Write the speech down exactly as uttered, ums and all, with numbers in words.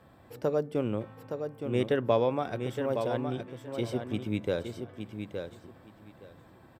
থাকার জন্য থাকার জন্য মেয়েটার বাবা মা একটা সময় চাননি যে সে পৃথিবীতে আসে সে পৃথিবীতে আসে